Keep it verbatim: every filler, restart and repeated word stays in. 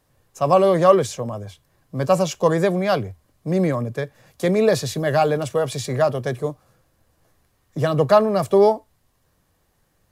Θα βάλω για όλες τις ομάδες. Μετά θα σας κοροϊδεύουν οι άλλοι. Μη μειώνετε. Και μη λες εσύ μεγάλε, ένας που έγραψε σιγά το τέτοιο. Για να το κάνουν αυτό,